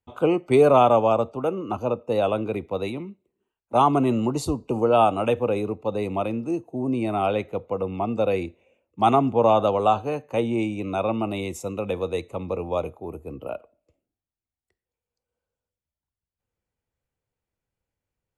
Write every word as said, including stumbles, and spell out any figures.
மக்கள் பேராரவாரத்துடன் நகரத்தை அலங்கரிப்பதையும் ராமனின் முடிசூட்டு விழா நடைபெற இருப்பதையும் அறிந்து கூனி என அழைக்கப்படும் மந்தரை மனம் பொறாதவளாக கையேயின் அரண்மனையை சென்றடைவதை கம்பர் இவ்வாறு கூறுகின்றார்.